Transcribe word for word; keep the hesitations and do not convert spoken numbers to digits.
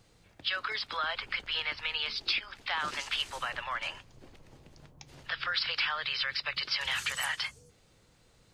Joker's blood could be in as many as two thousand people by the morning. The first fatalities are expected soon after that.